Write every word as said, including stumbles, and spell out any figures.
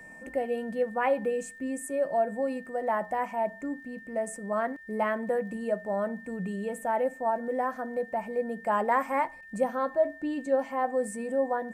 करेंगे y dash p से और वो इक्वल आता है to P plus one lambda D upon two D. ये सारे फॉर्मूला हमने पहले निकाला है, जहाँ पर p जो है वो जीरो वन